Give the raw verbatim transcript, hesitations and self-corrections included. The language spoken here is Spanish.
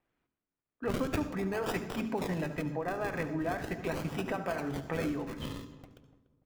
Los ocho primeros equipos en la temporada regular se clasifican para los playoffs.